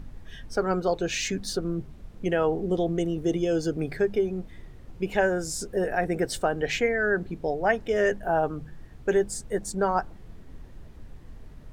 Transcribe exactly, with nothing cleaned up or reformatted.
Sometimes I'll just shoot some, you know, little mini videos of me cooking because I think it's fun to share and people like it. Um, but it's it's not